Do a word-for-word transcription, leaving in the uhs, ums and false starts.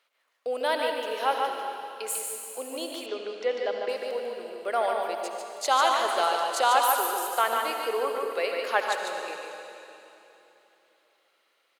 ਉਨ੍ਹਾਂ ਨੇ ਕਿਹਾ ਕਿ ਇਸ ਉੱਨੀ ਕਿਲੋਮੀਟਰ ਲੰਬੇ ਪੁਲ ਨੂੰ ਬਣਾਉਣ ਵਿੱਚ ਚਾਰ ਹਜ਼ਾਰ ਚਾਰ ਸੌ ਸਤਾਨਵੇਂ ਕਰੋੜ ਰੁਪਏ ਖਰਚ ਹੋਣਗੇ।